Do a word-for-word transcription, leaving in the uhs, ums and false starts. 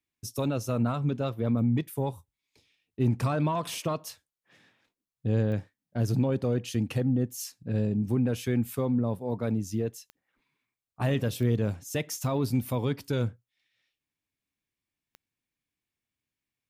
ist Donnerstagnachmittag. Wir haben am Mittwoch in Karl-Marx-Stadt, äh, also Neudeutsch in Chemnitz, äh, einen wunderschönen Firmenlauf organisiert. Alter Schwede, sechstausend Verrückte.